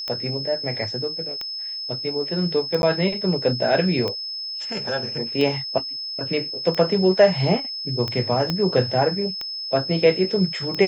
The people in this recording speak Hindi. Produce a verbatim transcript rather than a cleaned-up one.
पति बोलता है मैं कैसे धोखेबाज। पत्नी बोलती है तुम धोखेबाज नहीं तुम गद्दार भी हो। बोलती है पति पत्नी तो पति बोलता है हैं धोखेबाज भी हो गद्दार भी हो। पत्नी कहती है तुम झूठे